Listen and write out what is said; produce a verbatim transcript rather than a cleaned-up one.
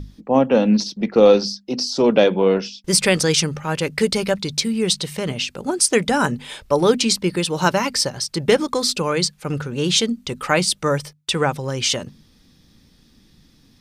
importance because it's so diverse. This translation project could take up to two years to finish, but once they're done, Balochi speakers will have access to biblical stories from creation to Christ's birth to Revelation.